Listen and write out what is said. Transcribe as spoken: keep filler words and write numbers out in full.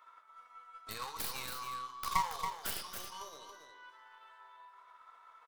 流星扣书目。